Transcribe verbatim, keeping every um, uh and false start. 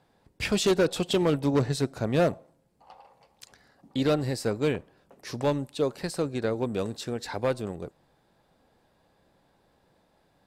표시에다 초점을 두고 해석하면 이런 해석을 규범적 해석이라고 명칭을 잡아주는 거예요.